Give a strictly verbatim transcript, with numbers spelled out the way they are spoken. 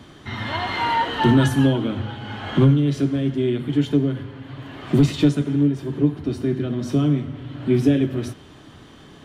В нас много. Но у меня есть одна идея. Я хочу, чтобы вы сейчас оглянулись вокруг, кто стоит рядом с вами, и взяли просто